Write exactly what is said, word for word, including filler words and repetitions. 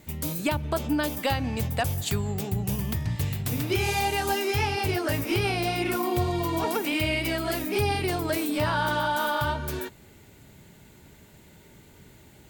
я под ногами топчу. Верила, верила, верю, верила, верила я.